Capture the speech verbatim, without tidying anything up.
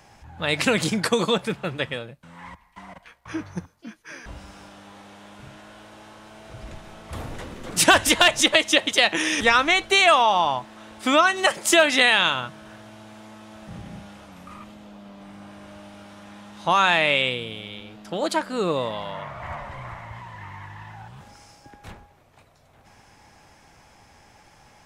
まあエクの銀行強盗なんだけどね。ちょちょちょちょちょやめてよ、不安になっちゃうじゃん。はい到着。